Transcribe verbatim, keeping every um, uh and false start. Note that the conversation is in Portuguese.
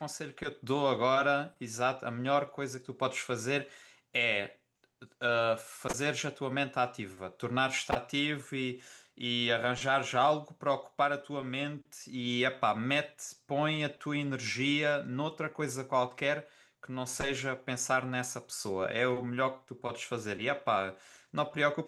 conselho que eu te dou agora, exato, a melhor coisa que tu podes fazer é uh, fazeres a tua mente ativa, tornares-te ativo e, e arranjares algo para ocupar a tua mente e, epá, mete, põe a tua energia noutra coisa qualquer que não seja pensar nessa pessoa. É o melhor que tu podes fazer. E, epá, não te preocupes.